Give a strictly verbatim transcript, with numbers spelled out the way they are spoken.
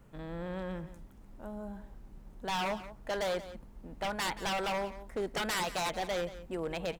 อืมเออแล้วก็เลยเจ้านายเราเราคือเจ้านายแกก็เลยอยู่ในเหตุ